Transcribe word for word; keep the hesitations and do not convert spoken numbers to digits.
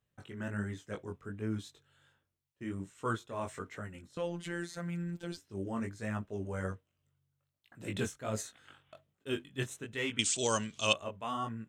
documentaries that were produced to first off for training soldiers. I mean, there's the one example where they discuss, uh, it's the day before a, a bomb